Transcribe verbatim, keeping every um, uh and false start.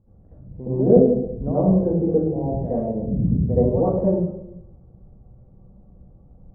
In this nonsensical form Chinese, then what can